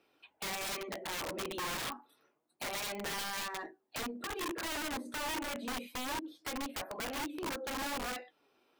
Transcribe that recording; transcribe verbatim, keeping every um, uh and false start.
and uh, or maybe now. And uh, and put in common a story. What do you think? Tell me if I forgot anything, or tell me what